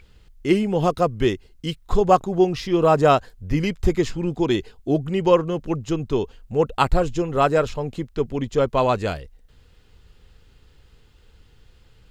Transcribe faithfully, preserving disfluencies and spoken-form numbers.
এই মহাকাব্যে ঈক্ষ্বাকুবংশীয় রাজা দিলীপ থেকে শুরু করে অগ্নিবর্ণ পর্যন্ত মোট আঠাশ জন রাজার সংক্ষিপ্ত পরিচয় পাওয়া যায়